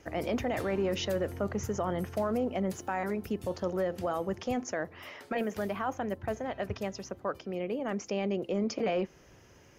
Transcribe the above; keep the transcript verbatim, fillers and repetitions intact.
an internet radio show that focuses on informing and inspiring people to live well with cancer. My name is Linda House. I'm the president of the Cancer Support Community, and I'm standing in today